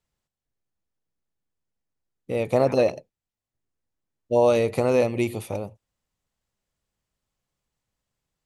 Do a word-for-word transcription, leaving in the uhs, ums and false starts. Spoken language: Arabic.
هي كندا. اه، هي كندا يا امريكا فعلا.